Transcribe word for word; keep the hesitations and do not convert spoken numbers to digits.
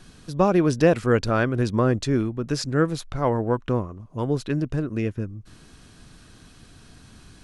His body was dead for a time, and his mind too, but this nervous power worked on, almost independently of him.